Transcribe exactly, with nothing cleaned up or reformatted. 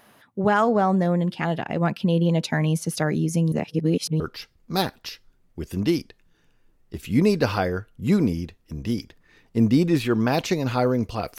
well, well known in Canada. I want Canadian attorneys to start using the search match with Indeed. If you need to hire, you need Indeed. Indeed is your matching and hiring platform